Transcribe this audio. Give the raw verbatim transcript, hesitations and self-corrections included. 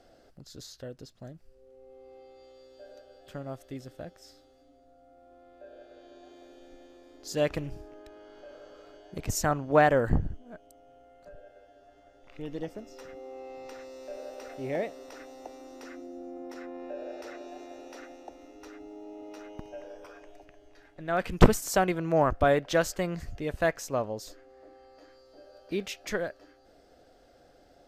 let's just start this playing. Turn off these effects. So I can make it sound wetter. Hear the difference? You hear it? And now I can twist the sound even more by adjusting the effects levels. Each track